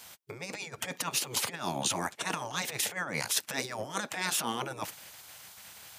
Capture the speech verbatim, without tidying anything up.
Maybe you picked up some skills or had a life experience that you want to pass on in the